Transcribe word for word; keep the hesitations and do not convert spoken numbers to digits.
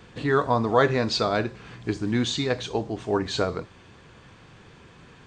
Here on the right hand side is the new C X Opel forty-seven.